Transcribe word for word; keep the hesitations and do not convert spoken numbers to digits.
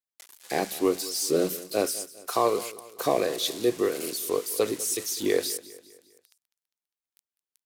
Edwards served as college librarian for thirty-six years.